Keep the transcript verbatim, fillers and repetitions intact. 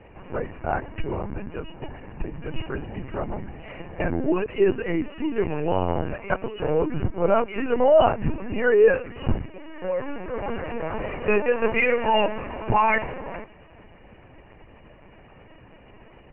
right back to them and just take this frisbee from them. And what is a Cesar Millan episode without Cesar Millan? Here he is. This is a beautiful part.